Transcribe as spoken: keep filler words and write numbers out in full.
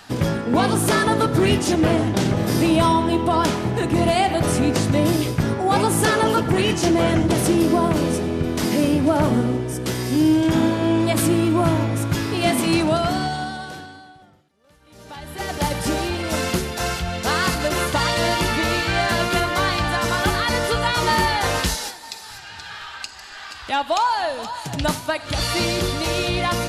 was the son of a preacher man, the only boy who could ever teach me. Was the son of a preacher man, yes he was, he was, mm, yes he was, yes he was. Ich weiß, er bleibt hier, alles feiern wir gemeinsam und alle zusammen. Jawohl, noch vergesse ich nie das